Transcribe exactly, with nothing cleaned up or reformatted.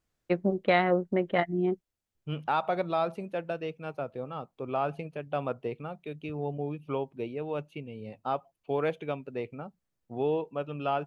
देखूं क्या है उसमें क्या नहीं है। हम्म, आप अगर लाल सिंह चड्ढा देखना चाहते हो ना तो लाल सिंह चड्ढा मत देखना, क्योंकि वो मूवी फ्लॉप गई है, वो अच्छी नहीं है। आप फॉरेस्ट गंप देखना। वो मतलब लाल